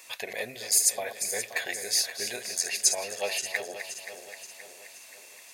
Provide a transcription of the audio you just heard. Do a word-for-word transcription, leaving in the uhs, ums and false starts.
Nach dem Ende des Zweiten Weltkrieges bildeten sich zahlreiche Gruppen.